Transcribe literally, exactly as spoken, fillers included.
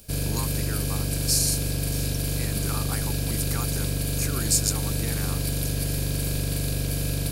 love to hear about this. And uh, I hope we've got them curious as all get out.